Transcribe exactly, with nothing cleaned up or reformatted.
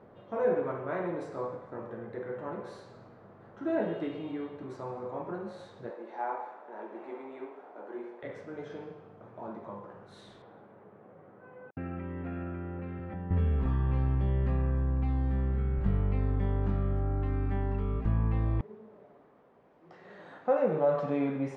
Hello everyone, my name is Taufik from Trinity Electronics. Today I will be taking you through some of the components that we have, and I will be giving you a brief explanation of all the components. Hello everyone, today we will be